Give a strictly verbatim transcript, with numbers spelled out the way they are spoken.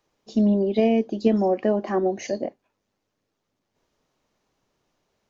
یکی میمیره دیگه مرده و تموم شده.